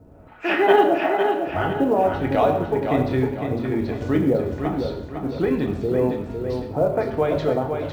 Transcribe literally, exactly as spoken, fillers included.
The large, the guidebook into into to Fringo, the Slindon, Slindon, perfect way to